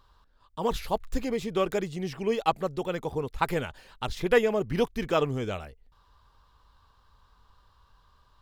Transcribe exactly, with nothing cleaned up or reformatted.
আমার সবথেকে বেশি দরকারি জিনিসগুলোই আপনার দোকানে কখনো থাকে না আর সেটাই আমার বিরক্তির কারণ হয়ে দাঁড়ায়।